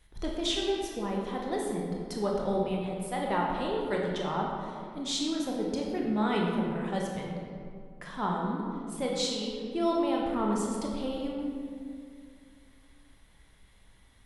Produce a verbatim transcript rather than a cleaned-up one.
But the fisherman's wife had listened to what the old man had said about paying for the job, and she was of a different mind from her husband. "Come," said she, "the old man promises to pay you